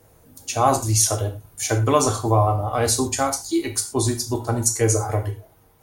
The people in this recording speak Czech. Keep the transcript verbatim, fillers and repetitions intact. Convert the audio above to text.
Část výsadeb však byla zachována a je součástí expozic botanické zahrady.